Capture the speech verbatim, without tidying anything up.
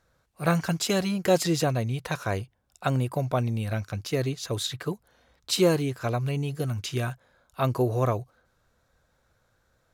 रांखान्थियारि गाज्रि जानायनि थाखाय आंनि कम्पानिनि रांखान्थियारि सावस्रिखौ थियारि खालामनायनि गोनांथिआ आंखौ हराव